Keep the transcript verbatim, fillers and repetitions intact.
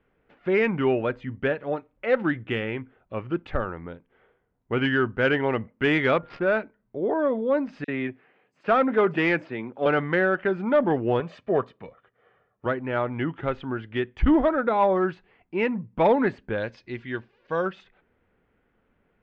FanDuel lets you bet on every game of the tournament. Whether you're betting on a big upset or a one seed, it's time to go dancing on America's number one sportsbook. Right now, new customers get two hundred dollars in bonus bets if your first